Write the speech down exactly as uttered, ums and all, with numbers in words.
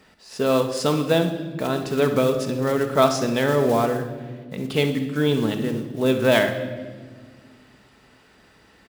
So some of them got into their boats and rowed across the narrow water and came to Greenland and lived there.